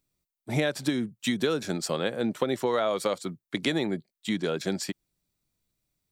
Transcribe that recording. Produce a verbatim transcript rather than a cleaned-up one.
he had to do due diligence on it. And twenty-four hours after beginning the due diligence, he